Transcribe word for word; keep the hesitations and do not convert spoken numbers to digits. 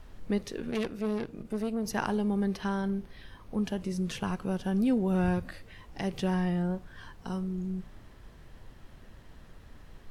mit, wir, wir bewegen uns ja alle momentan unter diesen Schlagwörtern New Work, Agile, ähm,